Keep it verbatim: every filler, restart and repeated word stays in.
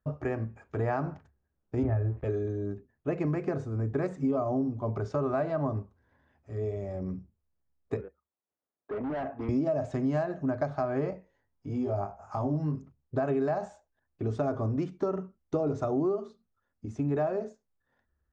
pre- preamp, tenía el, el Rickenbacker setenta y tres, iba a un compresor Diamond, eh, te- tenía, dividía la señal, una caja B, iba a un Dark Glass que lo usaba con distor, todos los agudos y sin graves,